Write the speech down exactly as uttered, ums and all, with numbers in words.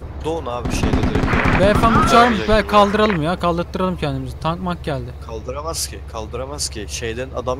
Doğun abi şeyde direkt. Beyefendi uçalım, be kaldıralım ya, kaldırttıralım kendimizi. Tank mank geldi. Kaldıramaz ki, kaldıramaz ki. Şeyden adam